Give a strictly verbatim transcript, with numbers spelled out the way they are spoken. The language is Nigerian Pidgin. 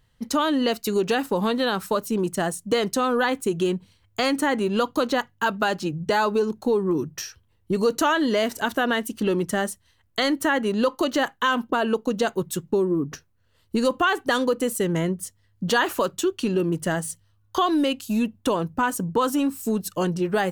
turn left, you go drive for one hundred forty meters, then turn right again, enter the Lokoja Abaji Dawilko Road. You go turn left after ninety kilometers, enter the Lokoja Ampa Lokoja Otukpo Road. You go pass Dangote Cement, drive for two kilometers, come make U-turn pass Buzzing Foods on the right